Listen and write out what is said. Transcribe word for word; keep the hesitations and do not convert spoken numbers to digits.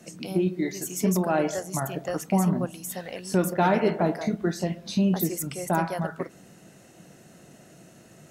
behaviors that symbolize market performance. So guided by two percent changes in stock market